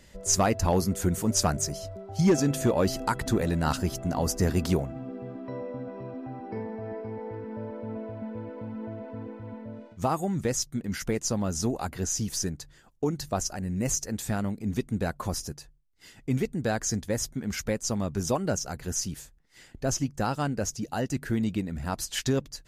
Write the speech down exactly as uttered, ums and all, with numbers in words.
zweitausendfünfundzwanzig. Hier sind für euch aktuelle Nachrichten aus der Region. Warum Wespen im Spätsommer so aggressiv sind und was eine Nestentfernung in Wittenberg kostet. In Wittenberg sind Wespen im Spätsommer besonders aggressiv. Das liegt daran, dass die alte Königin im Herbst stirbt